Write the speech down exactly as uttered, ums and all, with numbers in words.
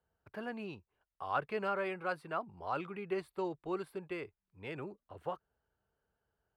కథలని R K Narayan రాసిన మాల్గుడి డేస్తో పోలుస్తుంటే నేను అవాక్.